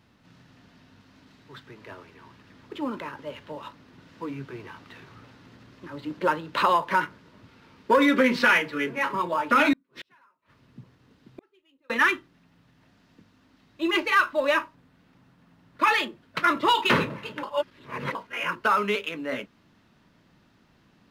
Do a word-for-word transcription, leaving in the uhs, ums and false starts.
What's been going on? What do you want to go out there for? What you been up to? Nosy bloody Parker. What have you been saying to him? Get out my way. Don't you... Shut up. What's he been doing, eh? He messed it up for you. Colin, I'm talking to you. Get off there. Don't hit him then.